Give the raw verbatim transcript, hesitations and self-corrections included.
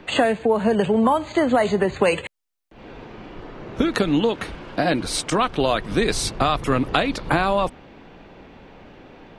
show for her little monsters later this week. Who can look and strut like this after an eight-hour